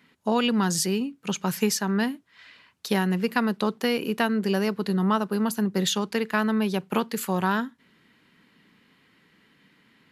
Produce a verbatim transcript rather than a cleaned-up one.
όλοι μαζί προσπαθήσαμε και ανεβήκαμε τότε, ήταν δηλαδή από την ομάδα που ήμασταν οι περισσότεροι, κάναμε για πρώτη φορά